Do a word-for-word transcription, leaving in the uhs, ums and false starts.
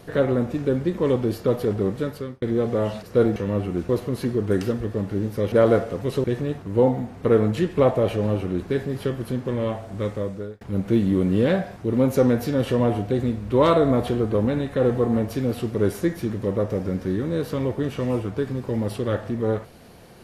care le întindem dincolo de situația de urgență în perioada stării șomajului. Vă spun sigur, de exemplu, că în privința de alertă tehnic, vom prelungi plata șomajului tehnic cel puțin până la data de întâi iunie, urmând să menținem șomajul tehnic doar în acele domenii care vor menține sub restricții după data de întâi iunie, să înlocuim șomajul tehnic cu o măsură activă